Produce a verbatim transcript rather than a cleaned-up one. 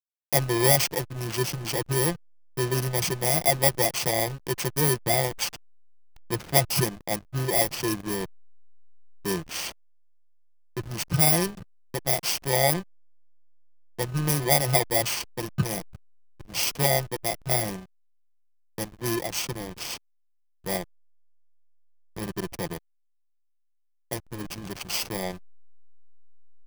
and the rest of the musicians are here. They're leading us in there. I love that song. It's a very balanced reflection on who our Savior is. If he's kind, but not strong, then he may want to help us, but he can't. If he's strong, but not kind, then we as sinners, well, we're in a bit of trouble. Thankfully, Jesus is strong,